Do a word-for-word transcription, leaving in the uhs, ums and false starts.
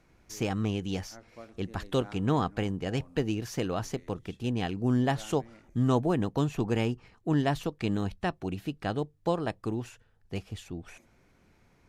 a medias. El pastor que no aprende a despedirse lo hace porque tiene algún lazo no bueno con su grey, un lazo que no está purificado por la cruz de Jesús.